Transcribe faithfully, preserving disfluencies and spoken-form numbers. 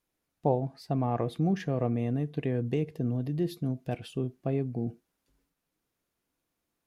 Po Samaros mūšio romėnai turėjo bėgti nuo didesnių persų pajėgų.